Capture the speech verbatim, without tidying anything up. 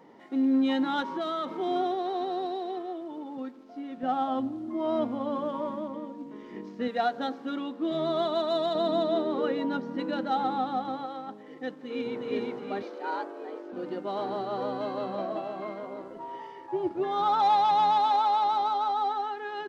Не назову тебя мой, связан с другой навсегда, ты беспощадной судьбой.